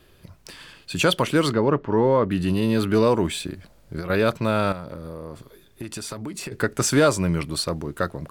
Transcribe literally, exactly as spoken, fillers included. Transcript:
Сейчас пошли разговоры про объединение с Белоруссией. Вероятно, эти события как-то связаны между собой. Как вам